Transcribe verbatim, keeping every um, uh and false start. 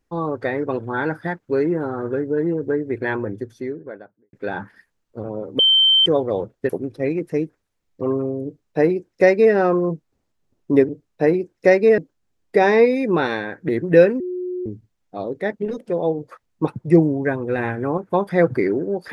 Ờ, cái văn hóa nó khác với ờ, với với với Việt Nam mình chút xíu, và đặc biệt là ờ, châu Âu rồi thì cũng thấy thấy ừm, thấy cái cái um, những thấy cái cái cái mà điểm đến ở các nước châu Âu, mặc dù rằng là nó có theo kiểu